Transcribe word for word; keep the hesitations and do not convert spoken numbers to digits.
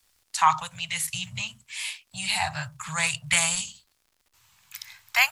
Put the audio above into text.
talk with me this evening. You have a great day.